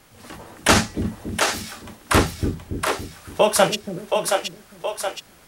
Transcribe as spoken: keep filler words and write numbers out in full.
Folks, I'm, folks, I'm, folks, I'm.